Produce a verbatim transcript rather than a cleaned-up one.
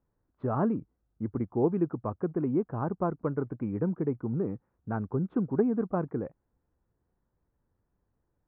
Jolly! இப்படி கோவிலுக்கு பக்கத்திலேயே கார் பார்க் பண்றதுக்கு இடம் கிடைக்கும்னு நான் கொஞ்சம் கூட எதிர்பார்க்கல.